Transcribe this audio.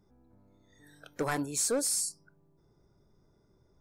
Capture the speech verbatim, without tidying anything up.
Tuhan Yesus